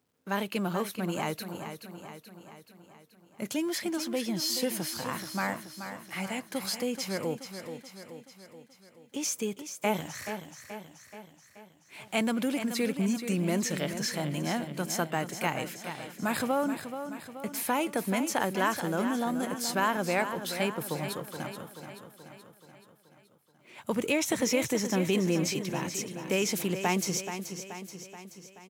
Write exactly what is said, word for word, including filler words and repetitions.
waar ik in mijn hoofd maar niet uitkom. Het klinkt misschien als een beetje een suffe vraag, maar hij duikt toch steeds weer op. Is dit erg? En dan bedoel ik natuurlijk niet die mensenrechten schendingen, dat staat buiten kijf. Maar gewoon het feit dat mensen uit lage lonenlanden het zware werk op schepen voor ons opgaan. Op het eerste gezicht is het een win-win situatie. Deze Filipijnse